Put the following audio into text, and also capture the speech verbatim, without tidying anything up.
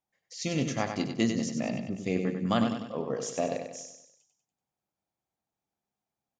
soon attracted businessmen who favored money over aesthetics.